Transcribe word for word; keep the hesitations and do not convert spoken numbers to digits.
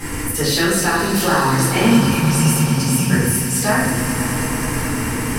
To show-stopping flowers and start.